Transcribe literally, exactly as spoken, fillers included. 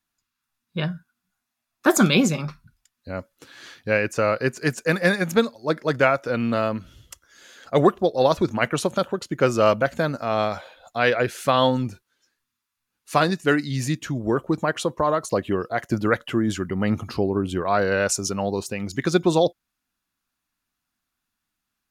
Yeah. That's amazing. Yeah. Yeah. It's, uh, it's, it's, and, and it's been like, like that. And, um, I worked a lot with Microsoft networks because, uh, back then, uh, I, I found, find it very easy to work with Microsoft products like your Active Directories, your domain controllers, your I I Ss, and all those things, because it was all